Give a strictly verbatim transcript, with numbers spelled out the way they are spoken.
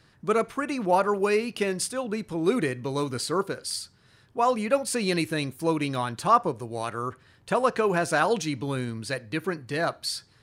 But a pretty waterway can still be polluted below the surface. While you don't see anything floating on top of the water, Tellico has algae blooms at different depths,